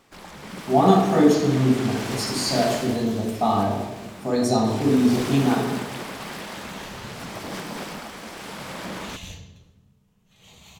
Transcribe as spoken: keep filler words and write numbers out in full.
One approach to movement is to search within the file, for example, using Emacs.